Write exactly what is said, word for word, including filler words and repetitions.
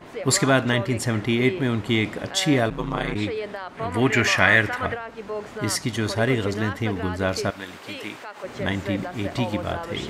उसके बाद उन्नीस सौ अठहत्तर में उनकी एक अच्छी एल्बम आई, वो जो शायर था, इसकी जो सारी गज़लें थी वो गुलजार साहब ने लिखी थी। उन्नीस सौ अस्सी की बात है ये।